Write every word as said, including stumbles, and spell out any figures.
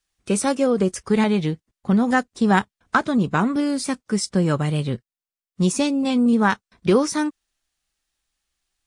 手作業で作られる、この楽器は、後にバンブーサックスと呼ばれる。にせんねんには、量産